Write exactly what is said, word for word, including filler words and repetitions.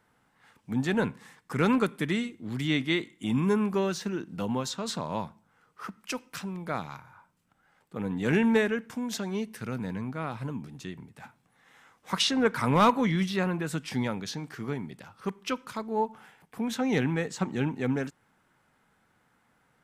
문제는 그런 것들이 우리에게 있는 것을 넘어서서 흡족한가 또는 열매를 풍성히 드러내는가 하는 문제입니다. 확신을 강화하고 유지하는 데서 중요한 것은 그거입니다. 흡족하고 풍성히 열매, 열매를